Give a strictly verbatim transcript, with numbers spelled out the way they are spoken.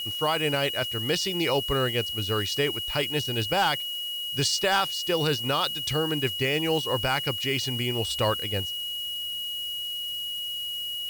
On Friday night, after missing the opener against Missouri State with tightness in his back, the staff still has not determined if Daniels or backup Jason Bean will start against